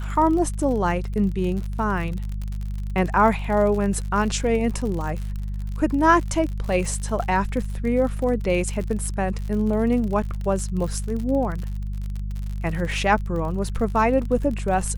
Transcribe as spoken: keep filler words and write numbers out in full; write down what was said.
harmless delight in being fine, and our heroine's entree into life could not take place till after three or four days had been spent in learning what was mostly worn, and her chaperone was provided with a dress